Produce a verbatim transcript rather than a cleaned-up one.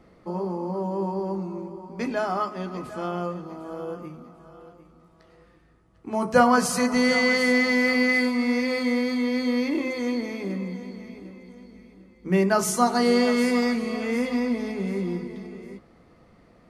بلا إغفاء متوسدين من الصعيد